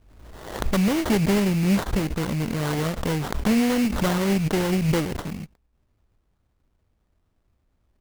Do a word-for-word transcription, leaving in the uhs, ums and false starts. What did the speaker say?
The major daily newspaper in the area is Inland Valley Daily Bulletin.